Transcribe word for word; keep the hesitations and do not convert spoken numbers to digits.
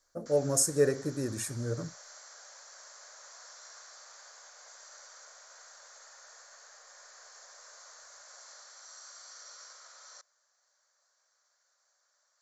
olması gerekli diye düşünüyorum.